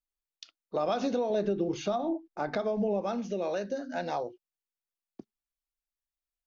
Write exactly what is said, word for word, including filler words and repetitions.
La base de l'aleta dorsal acaba molt abans de l'aleta anal.